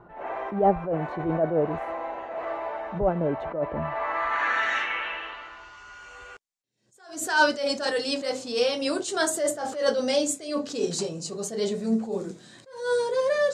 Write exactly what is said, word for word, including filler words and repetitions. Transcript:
E avante, Vingadores. Boa noite, Gotham. Salve, salve, Território Livre F M. Última sexta-feira do mês tem o quê, gente? Eu gostaria de ouvir um coro.